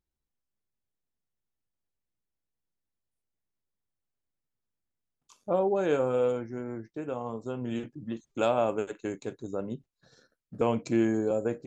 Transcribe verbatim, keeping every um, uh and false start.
Ah ouais, euh, je- j'étais dans un milieu public là avec euh, quelques amis. Donc, euh, avec